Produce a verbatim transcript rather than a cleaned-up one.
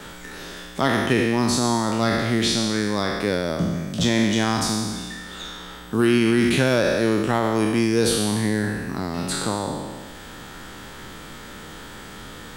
If I could pick one song, I'd like to hear somebody like uh, Jamie Johnson re recut. It would probably be this one here. Uh, it's called